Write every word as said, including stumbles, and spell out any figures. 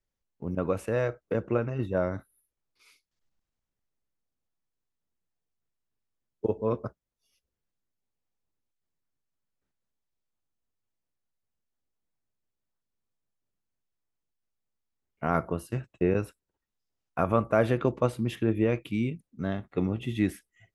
O negócio é, é planejar. Pô, ah, com certeza. A vantagem é que eu posso me inscrever aqui, né? Como eu te disse.